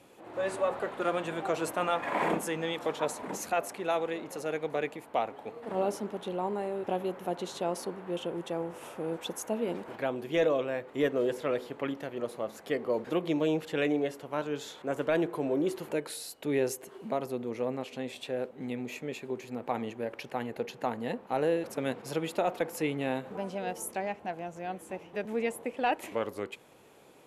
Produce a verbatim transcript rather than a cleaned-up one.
To jest ławka, która będzie wykorzystana między innymi podczas schadzki Laury i Cezarego Baryki w parku. Role są podzielone, prawie dwadzieścia osób bierze udział w przedstawieniu. Gram dwie role, jedną jest rola Hipolita Wielosławskiego, drugim moim wcieleniem jest towarzysz na zebraniu komunistów. Tekstu jest bardzo dużo, na szczęście nie musimy się go uczyć na pamięć, bo jak czytanie to czytanie, ale chcemy zrobić to atrakcyjnie. Będziemy w strojach nawiązujących do dwudziestych lat. Bardzo